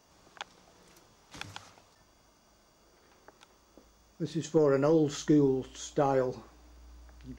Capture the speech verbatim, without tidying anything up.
This is for an old school style